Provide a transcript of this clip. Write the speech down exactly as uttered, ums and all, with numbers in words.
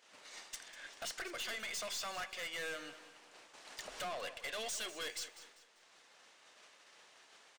That's pretty much how you make yourself sound like a um, Dalek. It also works